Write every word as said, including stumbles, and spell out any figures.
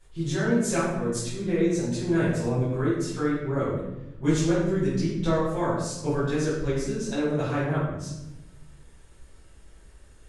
He journeyed southwards two days and two nights along the great straight road, which went through the deep dark forests, over desert places, and over the high mountains.